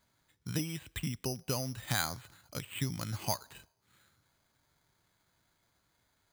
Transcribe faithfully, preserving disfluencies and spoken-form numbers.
These people don't have a human heart.